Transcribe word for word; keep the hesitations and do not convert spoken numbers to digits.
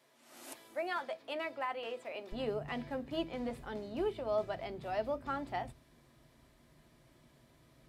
Bring out the inner gladiator in you and compete in this unusual but enjoyable contest.